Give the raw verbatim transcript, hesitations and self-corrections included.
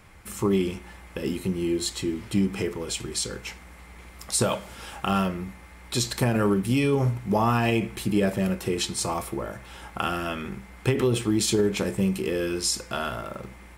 free that you can use to do paperless research. So um, just to kind of review why P D F annotation software. Um, paperless research, I think, is uh,